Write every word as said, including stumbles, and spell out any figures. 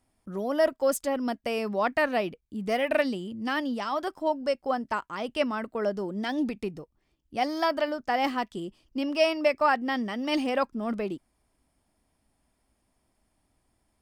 Roller coaster ಮತ್ತೆ water ride ಇದೆರಡ್ರಲ್ಲಿ ನಾನ್ ಯಾವ್ದಕ್ ಹೋಗ್ಬೇಕು ಅಂತ ಆಯ್ಕೆ ಮಾಡ್ಕೊಳದು ನಂಗ್ ಬಿಟ್ಟಿದ್ದು, ಎಲ್ಲದ್ರಲ್ಲೂ ತಲೆ ಹಾಕಿ ನಿಮ್ಗೇನ್ ಬೇಕೋ ಅದ್ನ ನನ್ಮೇಲ್ ಹೇರೋಕ್ ನೋಡ್ಬೇಡಿ.